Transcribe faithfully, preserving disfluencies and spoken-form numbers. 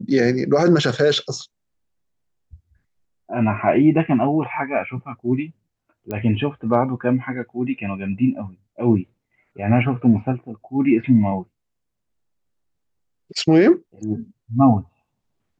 يعني الواحد ما شافهاش اصلا. انا حقيقي ده كان اول حاجه اشوفها كوري، لكن شفت بعده كام حاجه كوري كانوا جامدين قوي قوي. يعني انا شفت مسلسل كوري اسمه ماوس. اسمه ايه؟ الماوس.